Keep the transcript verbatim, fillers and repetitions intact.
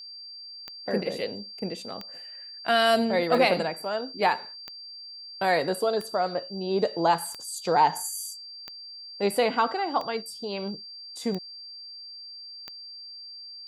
Perfect. Condition, conditional. Um, Are you ready okay. for the next one? Yeah. All right. This one is from Need Less Stress. They say, how can I help my team to